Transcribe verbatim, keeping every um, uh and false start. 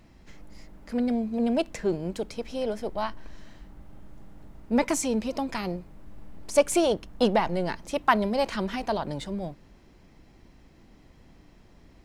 คือมันยังมันยังไม่ถึงจุดที่พี่รู้สึกว่าแมกกาซีนพี่ต้องการเซ็กซี่อีกแบบหนึ่งอะที่ปันยังไม่ได้ทำให้ตลอดหนึ่งชั่วโมง